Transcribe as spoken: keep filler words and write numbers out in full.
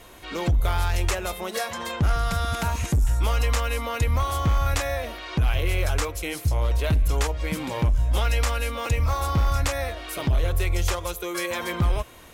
Luca en California. Ah, money, money, money, money. Like here, I'm looking for jet to open more. Money, money, money, money. Somebody taking sugars to be every man.